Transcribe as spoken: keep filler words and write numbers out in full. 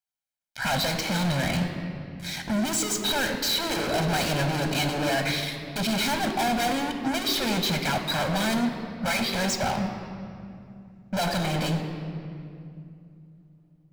Project Hail Mary. This is part two of my interview with Andy Weir. If you haven't already, make sure you check out part one right here as well. Welcome, Andy.